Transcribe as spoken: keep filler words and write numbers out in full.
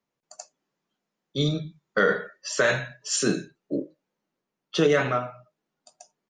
一二三四五，这样吗？